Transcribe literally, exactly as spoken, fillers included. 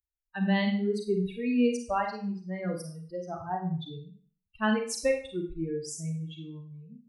A man who has been three years biting his nails on a desert island gym can't expect to appear as sane as you or me.